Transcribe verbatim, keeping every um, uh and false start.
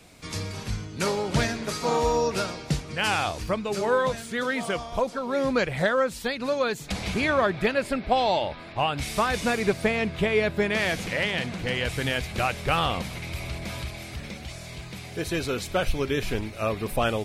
Know when to fold 'em. Now, from the World Series of Poker Room at Harrah's Saint Louis, here are Dennis and Paul on five ninety The Fan, K F N S, and K F N S dot com. This is a special edition of the final